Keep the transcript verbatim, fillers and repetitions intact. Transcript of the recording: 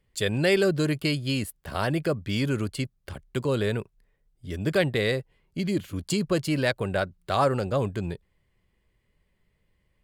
చెన్నైలో దొరికే ఈ స్థానిక బీరు రుచి తట్టుకోలేను, ఎందుకంటే ఇది రుచీపచీ లేకుండా దారుణంగా ఉంటుంది.